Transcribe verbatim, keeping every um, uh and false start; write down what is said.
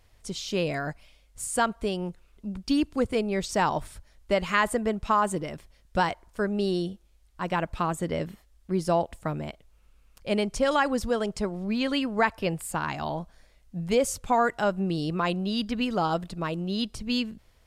to share something deep within yourself that hasn't been positive. But for me, I got a positive result from it. And until I was willing to really reconcile this part of me, my need to be loved, my need to be